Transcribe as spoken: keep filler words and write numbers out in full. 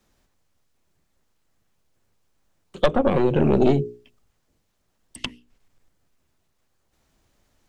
اه طبعا ريال مدريد.